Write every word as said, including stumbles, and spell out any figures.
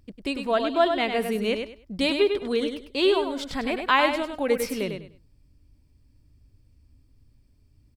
ভিত্তিক ভলিবল ম্যাগাজিনের David Wilk এই অনুষ্ঠানের আয়োজন করেছিলেন।